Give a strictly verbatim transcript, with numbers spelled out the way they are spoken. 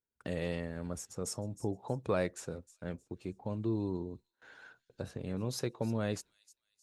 É uma sensação um pouco complexa, né? Porque quando, assim, eu não sei como é isso